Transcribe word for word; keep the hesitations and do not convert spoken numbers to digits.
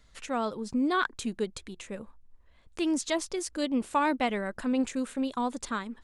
After all, it was not too good to be true. Things just as good and far better are coming true for me all the time.